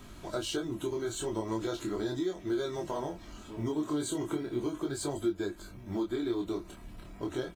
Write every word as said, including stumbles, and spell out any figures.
H M, nous te remercions dans le langage qui ne veut rien dire, mais réellement parlant, nous reconnaissons une reconnaissance de dette, modèle et odote. Ok?